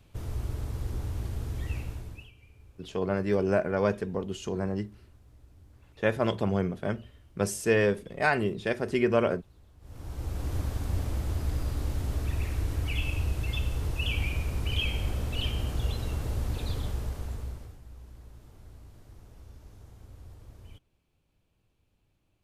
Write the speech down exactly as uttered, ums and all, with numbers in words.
الشغلانه دي ولا لا، رواتب برضو الشغلانه دي، شايفها نقطه مهمه، فاهم؟ بس آه، يعني شايفها تيجي ضرر.